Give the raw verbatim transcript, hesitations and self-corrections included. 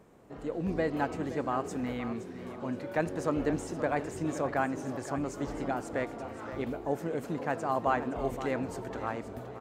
Die Umwelt natürlicher wahrzunehmen und ganz besonders im Bereich des Sinnesorgans ist ein besonders wichtiger Aspekt, eben auf Öffentlichkeitsarbeit und Aufklärung zu betreiben.